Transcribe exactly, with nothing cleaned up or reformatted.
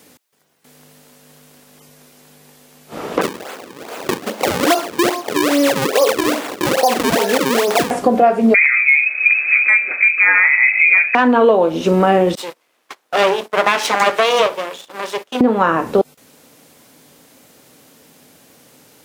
Comprar vinho cá na loja, mas aí para baixo são adegas, mas aqui não há.